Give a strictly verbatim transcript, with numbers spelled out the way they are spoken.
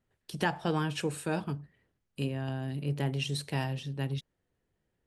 quitte à prendre un chauffeur et, euh, et d'aller jusqu'à d'aller